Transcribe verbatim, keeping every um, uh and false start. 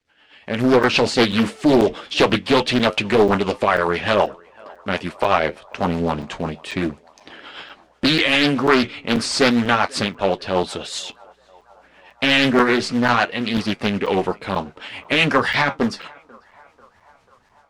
And whoever shall say, you fool, shall be guilty enough to go into the fiery hell. Matthew five, twenty-one and twenty-two. Be angry and sin not, Saint Paul tells us. Anger is not an easy thing to overcome. Anger happens